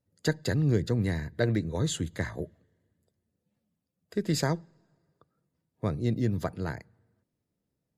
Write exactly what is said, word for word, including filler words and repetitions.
Chắc chắn người trong nhà đang định gói sủi cảo. Thế thì sao? Hoàng Yên Yên vặn lại.